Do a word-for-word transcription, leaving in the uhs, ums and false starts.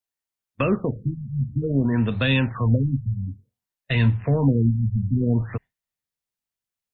Both of Dylan in the band for many years and formerly began for